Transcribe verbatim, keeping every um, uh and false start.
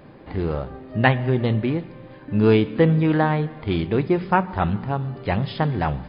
Thưa, nay ngươi nên biết, người tin Như Lai thì đối với pháp thậm thâm chẳng sanh lòng